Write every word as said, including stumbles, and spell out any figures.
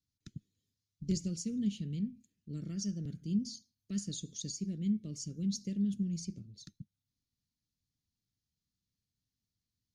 Des del seu naixement, la Rasa de Martins passa successivament pels següents termes municipals.